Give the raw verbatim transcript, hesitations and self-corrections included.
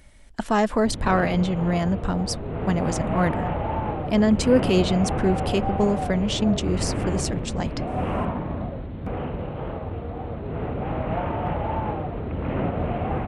A five horsepower engine ran the pumps when it was in order, and on two occasions proved capable of furnishing juice for the Searchlight.